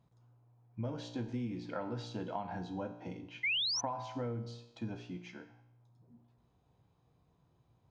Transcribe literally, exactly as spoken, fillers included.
Most of these are listed on his webpage, Crossroads to the Future.